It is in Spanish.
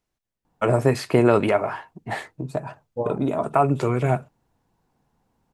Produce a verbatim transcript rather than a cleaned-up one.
La verdad es que lo odiaba. O sea, lo Buah. odiaba tanto, era.